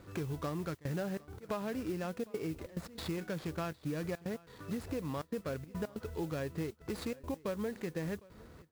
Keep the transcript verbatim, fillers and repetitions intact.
के हुकाम का कहना है कि पहाड़ी इलाके में एक ऐसे शेर का शिकार किया गया है जिसके माथे पर भी दांत उगाए थे। इस शेर को परमिट के तहत